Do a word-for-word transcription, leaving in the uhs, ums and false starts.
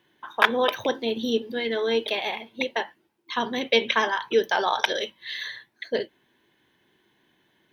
ขอโทษคนในทีมด้วยนะเว้ยแก ที่แบบทำให้เป็นภาระอยู่ตลอดเลย คือ